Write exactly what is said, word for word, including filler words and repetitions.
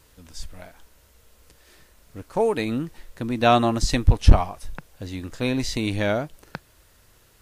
of the sprayer. Recording can be done on a simple chart. As you can clearly see here,